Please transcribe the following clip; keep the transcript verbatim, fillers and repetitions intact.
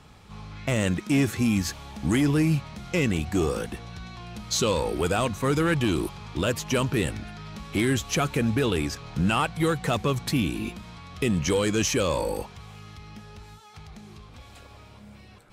and if he's really any good. So, without further ado, let's jump in. Here's Chuck and Billy's Not Your Cup of Tea. Enjoy the show.